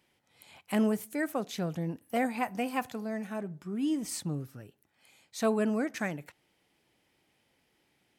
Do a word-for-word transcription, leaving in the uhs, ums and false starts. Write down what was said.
And with fearful children, they're ha- they have to learn how to breathe smoothly. So when we're trying to